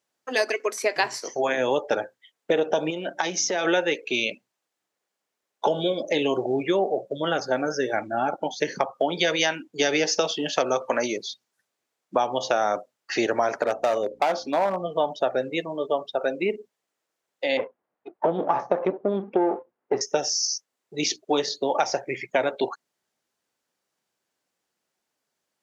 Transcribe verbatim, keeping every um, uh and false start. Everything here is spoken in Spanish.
La otra por si acaso. Fue otra. Pero también ahí se habla de que cómo el orgullo o cómo las ganas de ganar, no sé, Japón ya habían, ya había Estados Unidos hablado con ellos. Vamos a firmar el tratado de paz, no, no nos vamos a rendir, no nos vamos a rendir. Eh, ¿cómo, ¿Hasta qué punto estás dispuesto a sacrificar a tu